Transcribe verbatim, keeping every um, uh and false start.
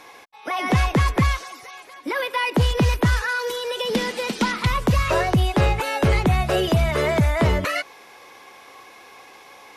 Like that, that, that. Louis thirteen in the thought on me, nigga, use this for a shot.